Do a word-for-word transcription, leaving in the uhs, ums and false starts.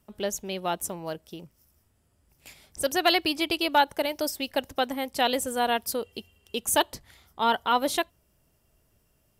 Plus Mewat संवर्ग की। सबसे पहले पीजीटी की बात करें तो स्वीकृत पद हैं चालीस हजार आठ सौ इकसठ और आवश्यक